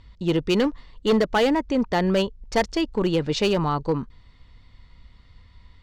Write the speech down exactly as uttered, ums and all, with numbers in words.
இருப்பினும், இந்த பயணத்தின் தன்மை சர்ச்சைக்குரிய விஷயமாகும்.